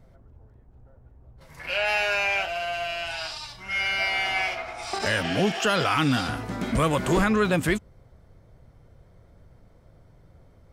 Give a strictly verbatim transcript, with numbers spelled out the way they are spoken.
Es mucha lana. Nuevo two hundred fifty.